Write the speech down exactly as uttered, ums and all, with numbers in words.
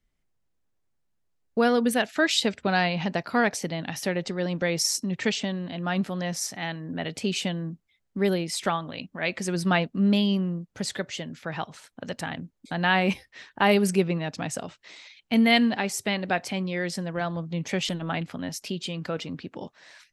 Well, it was that first shift when I had that car accident. I started to really embrace nutrition and mindfulness and meditation really strongly, right? Because it was my main prescription for health at the time. And I, I was giving that to myself. And then I spent about ten years in the realm of nutrition and mindfulness, teaching, coaching people.